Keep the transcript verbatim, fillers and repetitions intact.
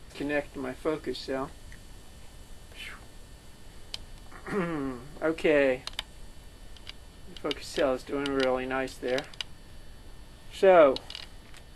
connect to my focus cell. Okay, the focus cell is doing really nice there. So